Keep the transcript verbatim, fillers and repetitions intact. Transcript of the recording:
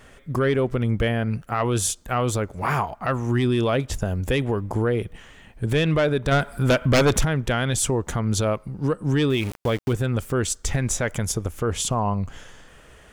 Great opening band. I was I was like, wow, I really liked them. They were great. Then by the di- by the time Dinosaur comes up, r- really like within the first ten seconds of the first song,